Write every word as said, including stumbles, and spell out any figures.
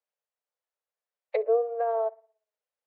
いろんな